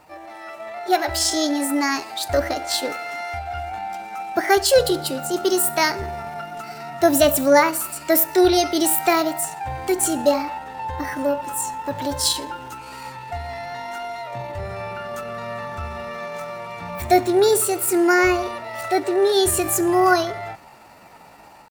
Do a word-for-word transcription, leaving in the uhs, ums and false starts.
Я вообще не знаю, что хочу. Похочу чуть-чуть и перестану. То взять власть, то стулья переставить, то тебя похлопать по плечу. В тот месяц май, в тот месяц мой